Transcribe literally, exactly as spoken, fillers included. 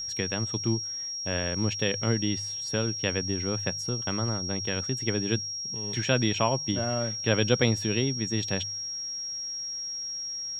ce que t'aimes. Surtout, euh, moi, j'étais un des seuls qui avait déjà fait ça, vraiment, dans, dans les carrosseries. Tu sais, qui avait déjà mm. touché à des chars, puis ah ouais. qui avait déjà peinturé. Puis, tu sais, j'étais...